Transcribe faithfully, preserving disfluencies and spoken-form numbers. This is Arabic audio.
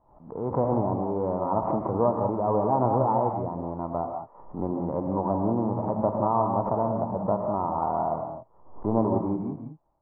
ايه تاني يعني معرفش انت ذوقك غريب اوي. لا انا ذوقي عادي يعني. انا بقى من المغنيين اللي بحب اسمعهم مثلا بحب اسمع آه، دينا الوديدي.